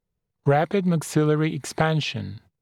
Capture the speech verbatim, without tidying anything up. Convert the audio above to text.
Rapid maxillary expansion.